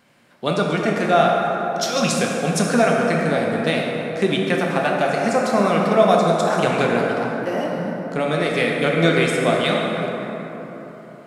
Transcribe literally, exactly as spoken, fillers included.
원전 물탱크가 쭉 있어요. 엄청 크다란 물탱크가 있는데 그 밑에서 바닥까지 해저 터널을 뚫어가지고 쫙 연결을 합니다. 네. 그러면 이제 연결돼 있을 거 아니에요?